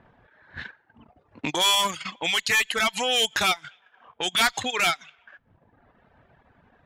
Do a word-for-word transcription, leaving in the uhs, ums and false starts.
ngo umukecuru avuka ugakura